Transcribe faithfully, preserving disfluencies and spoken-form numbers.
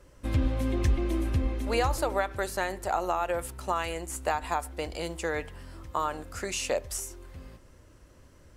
We also represent a lot of clients that have been injured on cruise ships.